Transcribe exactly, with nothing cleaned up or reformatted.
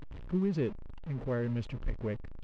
"Who is it?" inquired Mister Pickwick.